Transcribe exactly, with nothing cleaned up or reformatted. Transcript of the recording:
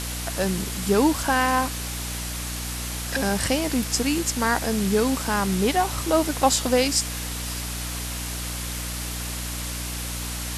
een yoga, uh, geen retreat, maar een yoga middag geloof ik was geweest.